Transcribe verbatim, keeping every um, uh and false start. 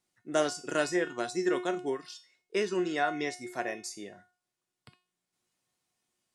de les reserves d'hidrocarburs és on hi ha més diferència.